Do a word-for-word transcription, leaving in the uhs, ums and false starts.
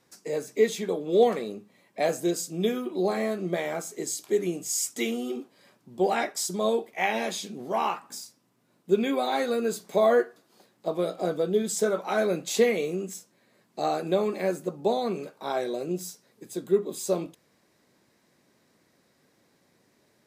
has issued a warning as this new land mass is spitting steam, black smoke, ash, and rocks. The new island is part of a, of a new set of island chains uh, known as the Bon Islands. It's a group of some